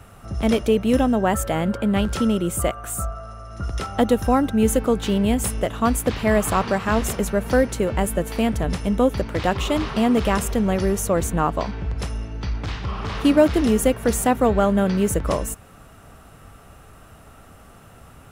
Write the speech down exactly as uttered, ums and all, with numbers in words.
and it debuted on the West End in nineteen eighty-six. A deformed musical genius that haunts the Paris Opera House is referred to as the Phantom in both the production and the Gaston Leroux source novel. He wrote the music for several well-known musicals,